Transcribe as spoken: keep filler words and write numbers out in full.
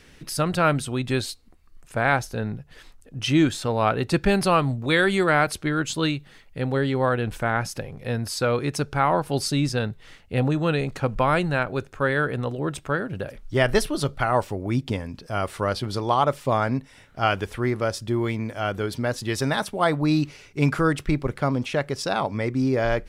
Sometimes we just fast and juice a lot. It depends on where you're at spiritually and where you are in fasting. And so it's a powerful season, and we want to combine that with prayer in the Lord's Prayer today. Yeah, this was a powerful weekend uh, for us. It was a lot of fun, uh, the three of us doing uh, those messages. And that's why we encourage people to come and check us out. Maybe uh,